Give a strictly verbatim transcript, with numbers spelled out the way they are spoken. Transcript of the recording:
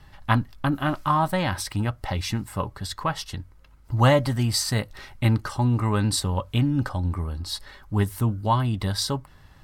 And, and, and are they asking a patient-focused question? Where do these sit in congruence or incongruence with the wider subject?